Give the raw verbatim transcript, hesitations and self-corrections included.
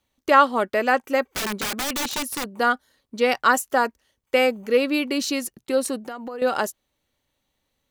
त्या हॉटेलांतले पंजाबी डिशीज सुद्दां जे आसतात ते ग्रेवी डिशीज त्यो सुद्दां बऱ्यो आस